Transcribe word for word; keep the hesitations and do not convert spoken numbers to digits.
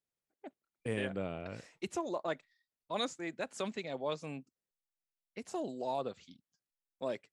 And yeah. uh, it's a lot. Like honestly, that's something I wasn't. It's a lot of heat. Like